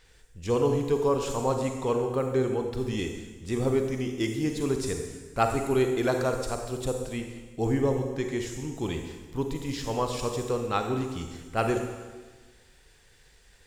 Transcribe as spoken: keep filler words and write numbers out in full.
জনহিতকর সামাজিক কর্মকাণ্ডের মধ্য দিয়ে যেভাবে তিনি এগিয়ে চলেছেন, তাতে করে এলাকার ছাত্রছাত্রী, অভিভাবক থেকে শুরু করে প্রতিটি সমাজ সচেতন নাগরিকই তাদের